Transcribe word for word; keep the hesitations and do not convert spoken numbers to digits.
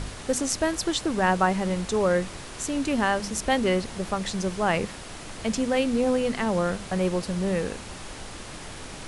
The suspense which the rabbi had endured seemed to have suspended the functions of life, and he lay nearly an hour unable to move.